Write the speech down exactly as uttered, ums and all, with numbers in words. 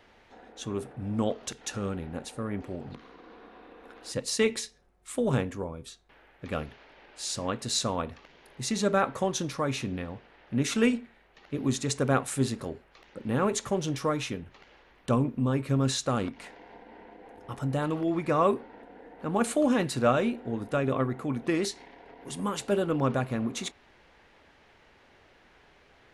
sort of not turning. That's very important. Set six, forehand drives. Again, side to side. This is about concentration now. Initially, it was just about physical, but now it's concentration. Don't make a mistake. Up and down the wall we go. Now my forehand today, or the day that I recorded this, was much better than my backhand, which is